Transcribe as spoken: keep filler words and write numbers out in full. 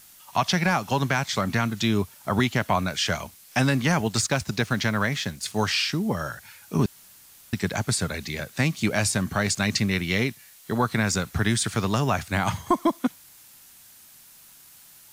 I'll check it out. Golden Bachelor. I'm down to do a recap on that show. And then, yeah, we'll discuss the different generations for sure. Ooh, good episode idea. Thank you, S M Price nineteen eighty-eight. You're working as a producer for The Low Life now.